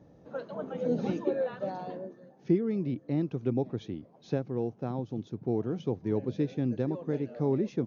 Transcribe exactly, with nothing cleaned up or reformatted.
Fearing the end of democracy, several thousand supporters of the opposition Democratic Coalition